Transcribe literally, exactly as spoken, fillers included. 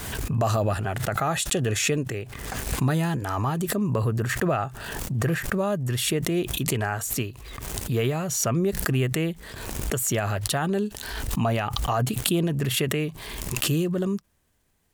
बहवः नर्तकाश्च दृश्यन्ते मया नामादिकं बहु दृष्ट्वा दृष्ट्वा दृश्यते इति नास्ति यया सम्यक् क्रियते तस्याः चानल् मया आधिक्येन दृश्यते केवलं